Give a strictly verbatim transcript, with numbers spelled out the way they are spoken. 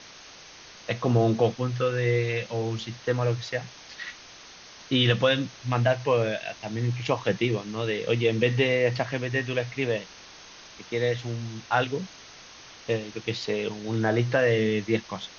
es como un conjunto de, o un sistema o lo que sea, y le pueden mandar pues también incluso objetivos, ¿no? De, oye, en vez de ChatGPT tú le escribes que quieres un algo, eh, yo qué sé, una lista de diez cosas.